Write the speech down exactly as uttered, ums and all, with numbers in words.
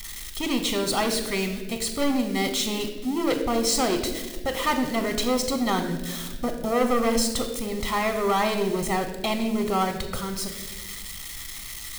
Kitty chose ice cream, explaining that she knew it by sight, but hadn't never tasted none, but all the rest took the entire variety without any regard to consequence.